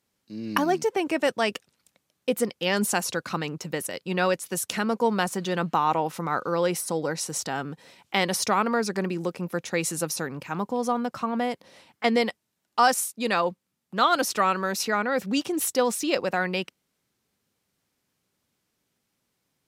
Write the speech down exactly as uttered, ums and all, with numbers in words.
Mm. I like to think of it like it's an ancestor coming to visit. You know, it's this chemical message in a bottle from our early solar system. And astronomers are going to be looking for traces of certain chemicals on the comet. And then us, you know, non-astronomers here on Earth, we can still see it with our naked